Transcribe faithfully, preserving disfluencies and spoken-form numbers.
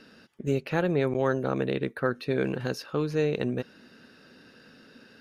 The Academy Award-nominated cartoon has Jose and May.